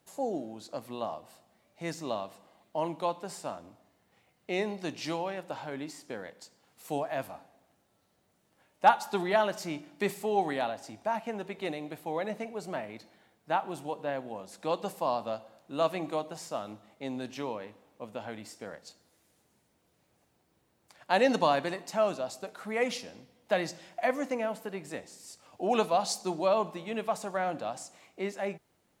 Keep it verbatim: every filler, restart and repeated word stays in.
Fools of love, his love on God the Son, in the joy of the Holy Spirit forever. That's the reality before reality. Back in the beginning, before anything was made, that was what there was. God the Father loving God the Son in the joy of the Holy Spirit. And in the Bible, it tells us that creation, that is, everything else that exists, all of us, the world, the universe around us, is a